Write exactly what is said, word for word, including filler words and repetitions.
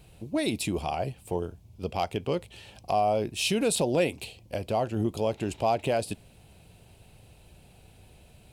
way too high for the pocketbook, uh, shoot us a link at Doctor Who Collectors Podcast